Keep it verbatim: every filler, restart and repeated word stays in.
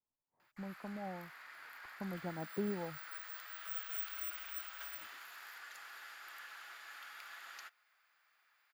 muy como, como llamativo.